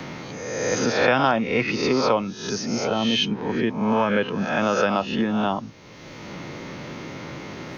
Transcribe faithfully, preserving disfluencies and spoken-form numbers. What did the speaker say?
Es ist ferner ein Epithet des islamischen Propheten Mohammed und einer seiner vielen Namen.